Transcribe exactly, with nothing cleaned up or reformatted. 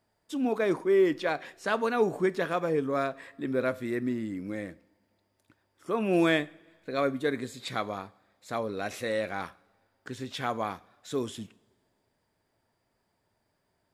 tsumo ka ihwetša sa bona o hwetša ga baelwa le merafe ye mengwe hlomongwe re ka ba bitša re ke setšhaba sa go lahlega ke setšhaba seo se